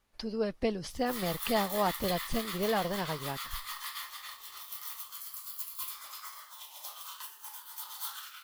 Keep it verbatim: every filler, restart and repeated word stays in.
Pentsatu du epe luzean merkeago ateratzen direla ordenagailuak.